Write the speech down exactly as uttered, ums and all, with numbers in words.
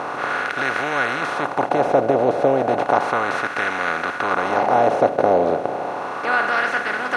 levou a isso e por que essa devoção e dedicação a esse tema, doutora, e a, a essa causa? Eu adoro essa pergunta